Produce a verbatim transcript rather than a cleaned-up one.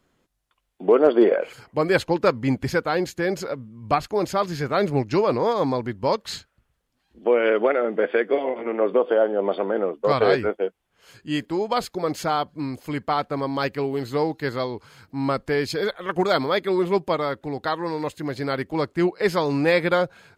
Buenos días. Bon dia, escolta, vint-i-set anys tens, vas començar als disset anys, molt jove, ¿no?, amb el beatbox. Pues bueno, empecé con unos doce años más o menos, doce, Carai. trece. I tu vas començar flipat amb en Michael Winslow, que és el mateix... Recordem, Michael Winslow, per col·locar-lo en el nostre imaginari col·lectiu, és el negre